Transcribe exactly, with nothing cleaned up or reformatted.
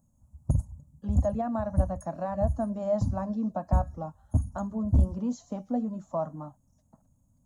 L'italià marbre de Carrara també és blanc i impecable, amb un tint gris feble i uniforme.